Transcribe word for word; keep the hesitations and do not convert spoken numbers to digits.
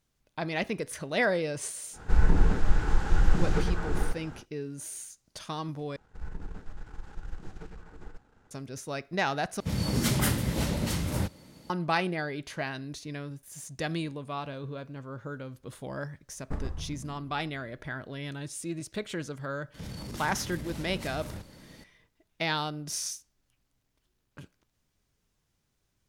I mean, I think it's hilarious what people think is tomboy. I'm just like, no, that's a non-binary trend. You know, this Demi Lovato, who I've never heard of before, except that she's non-binary apparently. And I see these pictures of her plastered with makeup, and